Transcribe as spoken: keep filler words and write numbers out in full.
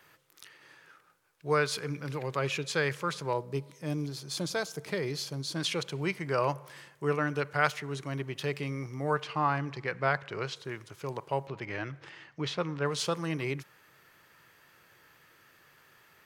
was, what I should say, first of all, and since that's the case, and since just a week ago, we learned that Pastor was going to be taking more time to get back to us, to, to fill the pulpit again, we suddenly, there was suddenly a need